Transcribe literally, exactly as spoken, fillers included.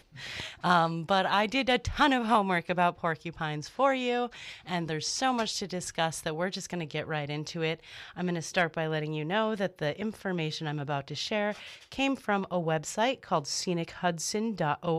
Um, but I did a ton of homework about porcupines for you, and there's so much to discuss that we're just going to get right into it. I'm going to start by letting you know that the information I'm about to share came from a website called scenic hudson dot org.